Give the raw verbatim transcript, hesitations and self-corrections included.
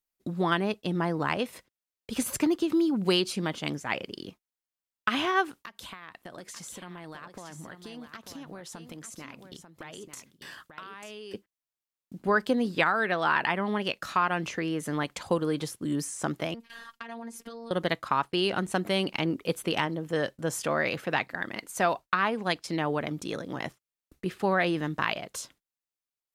want it in my life because it's going to give me way too much anxiety. I have a cat that likes to sit on my lap while I'm working. I can't wear something snaggy, right? I work in the yard a lot. I don't want to get caught on trees and like totally just lose something. I don't want to spill a little bit of coffee on something and it's the end of the, the story for that garment. So I like to know what I'm dealing with before I even buy it.